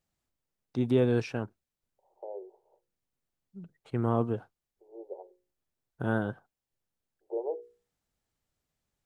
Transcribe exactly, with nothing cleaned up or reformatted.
Didier Deschamps. Hayır. Kim abi? Zidane. He. Demek